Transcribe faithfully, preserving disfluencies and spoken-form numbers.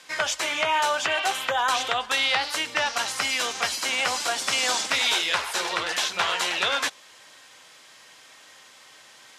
То, что я уже достал, чтобы я тебя простил, простил, простил. Ты ее целуешь, но не любишь.